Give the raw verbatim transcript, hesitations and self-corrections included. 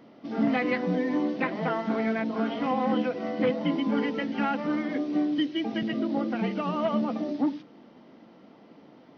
La vertu, garçon, rien d'autre change. Et si tu peux les déjà vu, si si c'était tout mon trésor.